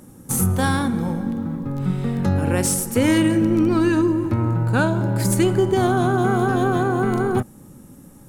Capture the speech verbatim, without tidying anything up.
Стану растерянную, как всегда.